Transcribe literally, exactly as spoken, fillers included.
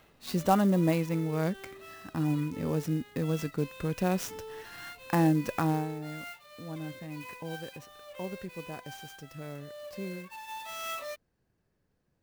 She's done an amazing work. Um, it wasn't. It was a good protest, and I want to thank all the all the people that assisted her too.